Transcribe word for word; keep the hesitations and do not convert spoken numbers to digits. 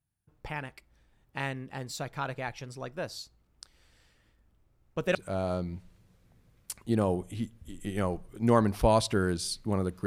panic and, and psychotic actions like this. But they don't. Um, you know, he, you know, Norman Foster is one of the